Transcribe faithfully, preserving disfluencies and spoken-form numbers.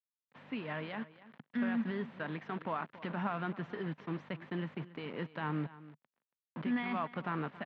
serie för mm. att visa liksom på att det behöver inte se ut som Sex and the City utan det Nej. kan vara på ett annat sätt.